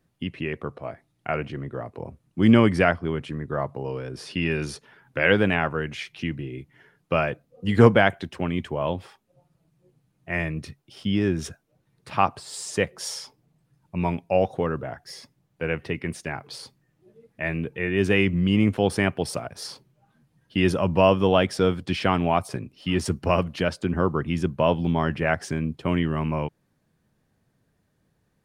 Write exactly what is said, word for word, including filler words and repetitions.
E P A per play out of Jimmy Garoppolo. We know exactly what Jimmy Garoppolo is. He is better than average Q B, but you go back to twenty twelve and he is top six among all quarterbacks that have taken snaps. And it is a meaningful sample size. He is above the likes of Deshaun Watson. He is above Justin Herbert. He's above Lamar Jackson, Tony Romo.